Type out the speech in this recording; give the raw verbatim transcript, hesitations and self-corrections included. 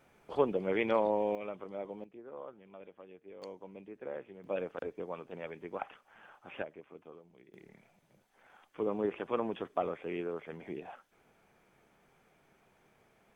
Junto, me vino la enfermedad con veintidós, mi madre falleció con veintitrés y mi padre falleció cuando tenía veinticuatro. O sea que fue todo muy... Fueron muy se fueron muchos palos seguidos en mi vida.